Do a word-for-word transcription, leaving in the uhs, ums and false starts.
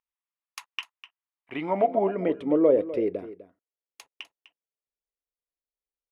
Ring'o mobul mit moloyo ateda.